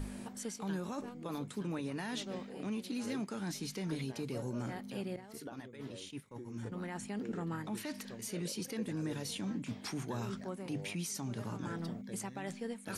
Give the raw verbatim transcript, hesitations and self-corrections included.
En Europe, pendant tout le Moyen-Âge, on utilisait encore un système hérité des Romains. C'est ce qu'on appelle les chiffres romains. En fait, c'est le système de numération du pouvoir, des puissants de Rome. Parce